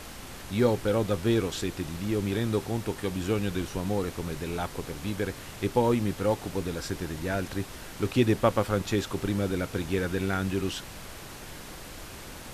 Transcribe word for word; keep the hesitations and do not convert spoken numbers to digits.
Io ho però davvero sete di Dio, mi rendo conto che ho bisogno del suo amore come dell'acqua per vivere e poi mi preoccupo della sete degli altri, lo chiede Papa Francesco prima della preghiera dell'Angelus.